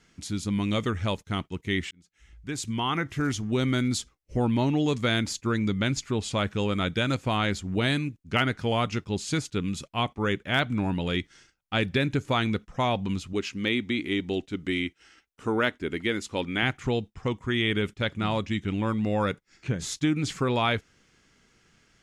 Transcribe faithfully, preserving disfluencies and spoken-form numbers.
among other health complications. This monitors women's hormonal events during the menstrual cycle and identifies when gynecological systems operate abnormally, identifying the problems which may be able to be corrected. Again, it's called Natural Procreative Technology. You can learn more at okay. Students for Life.